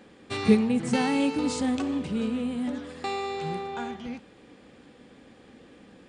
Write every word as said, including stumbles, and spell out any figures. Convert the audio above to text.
ข้างในใจของฉันเพียง